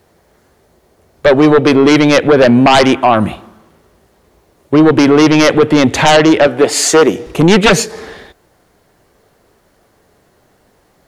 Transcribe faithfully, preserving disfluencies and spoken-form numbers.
But we will be leaving it with a mighty army. We will be leaving it with the entirety of this city. Can you just...